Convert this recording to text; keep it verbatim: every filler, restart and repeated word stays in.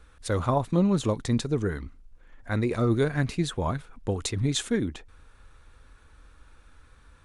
So Halfman was locked into the room, and the ogre and his wife brought him his food.